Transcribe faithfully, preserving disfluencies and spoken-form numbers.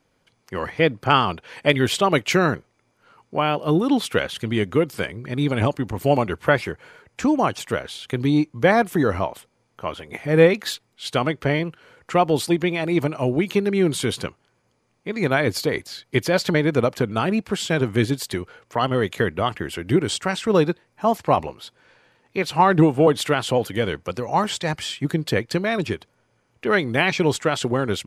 your head pound, and your stomach churn. While a little stress can be a good thing and even help you perform under pressure, too much stress can be bad for your health, causing headaches, stomach pain, trouble sleeping, and even a weakened immune system. In the United States, it's estimated that up to ninety percent of visits to primary care doctors are due to stress-related health problems. It's hard to avoid stress altogether, but there are steps you can take to manage it. During National Stress Awareness